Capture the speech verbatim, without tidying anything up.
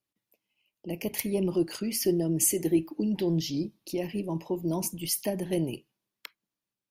La quatrième recrue se nomme Cédric Ntonji qui arrive en provenance du Stade rennais.